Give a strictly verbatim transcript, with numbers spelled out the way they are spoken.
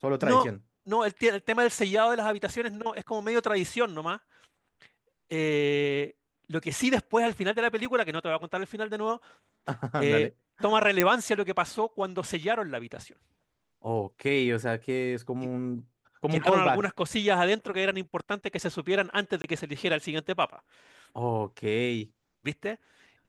Solo tradición. No, no el, el tema del sellado de las habitaciones no, es como medio tradición nomás. Eh, lo que sí después, al final de la película, que no te voy a contar el final de nuevo, eh, toma relevancia lo que pasó cuando sellaron la habitación. Ok, o sea que es como un... Como Quedaron un algunas cosillas adentro que eran importantes que se supieran antes de que se eligiera el siguiente papa. Ok. ¿Viste?